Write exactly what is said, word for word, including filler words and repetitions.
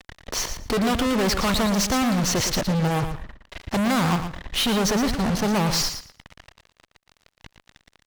did not always quite understand her sister-in-law, and now she was a little at a loss.